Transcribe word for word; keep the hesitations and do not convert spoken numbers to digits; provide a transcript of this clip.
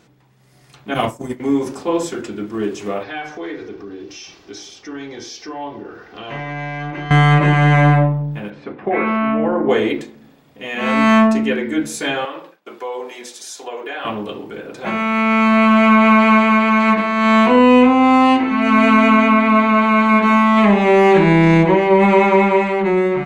Now, if we move closer to the bridge, about halfway to the bridge, the string is stronger. Uh, and it supports more weight, and to get a good sound, the bow needs to slow down a little bit.